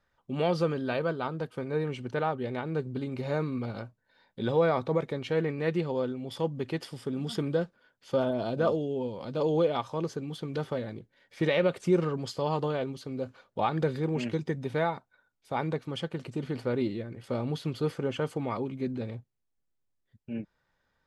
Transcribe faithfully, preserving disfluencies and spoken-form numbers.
ومعظم اللعيبه اللي عندك في النادي مش بتلعب. يعني عندك بلينجهام آه، اللي هو يعتبر كان شايل النادي، هو المصاب بكتفه في الموسم ده، فأداؤه أداؤه وقع خالص الموسم ده. فيعني في لعيبة كتير مستواها ضايع الموسم ده، وعندك غير مم. مشكلة الدفاع، فعندك مشاكل كتير في الفريق يعني. فموسم صفر شايفه معقول جدا يعني. مم.